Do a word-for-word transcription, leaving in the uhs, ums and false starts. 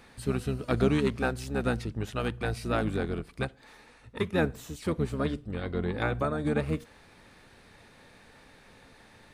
Soruyorsunuz Agaru'yu eklentisiz neden çekmiyorsun? Abi eklentisiz daha güzel grafikler. Eklentisiz çok hoşuma gitmiyor Agaru'yu. Yani bana göre hack